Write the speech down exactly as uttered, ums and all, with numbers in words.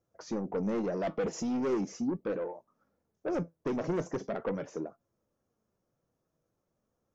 acción con ella, la persigue y sí, pero bueno, te imaginas que es para comérsela.